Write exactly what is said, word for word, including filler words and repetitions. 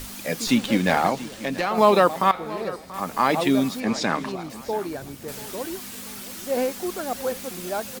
at C Q Now and download our podcast on iTunes and SoundCloud. Se ejecutan apuestas didácticas.